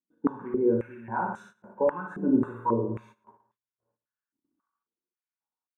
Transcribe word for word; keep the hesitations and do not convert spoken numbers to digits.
Comprimidors lineals, comes i hemicefòlics.